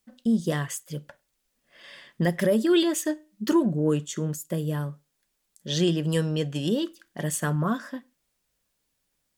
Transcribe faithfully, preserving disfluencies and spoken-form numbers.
и ястреб. На краю леса другой чум стоял. Жили в нем медведь, росомаха